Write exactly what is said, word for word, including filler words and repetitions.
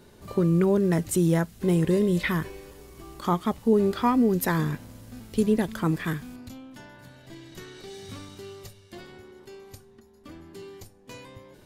คุณนุ่นและเจี๊ยบในเรื่องนี้ค่ะขอขอบคุณข้อมูลจากที่นี่ .com ค่ะ